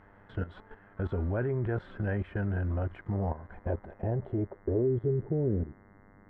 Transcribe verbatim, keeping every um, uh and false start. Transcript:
as a wedding destination and much more at the Antique Rose Emporium.